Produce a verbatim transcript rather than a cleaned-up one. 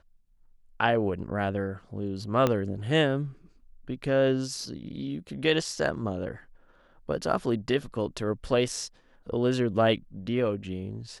I wouldn't rather lose mother than him, because you could get a stepmother, but it's awfully difficult to replace the lizard-like Diogenes.